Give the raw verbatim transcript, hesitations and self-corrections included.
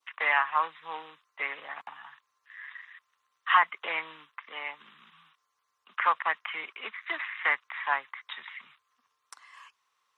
their household, their hard-earned um, property. It's just sad sight to see.